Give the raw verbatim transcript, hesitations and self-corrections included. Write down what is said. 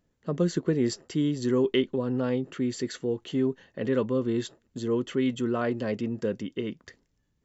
Number sequence IS T Zero eight one nine three six four Q and Date of birth IS Zero three July nineteen thirty eight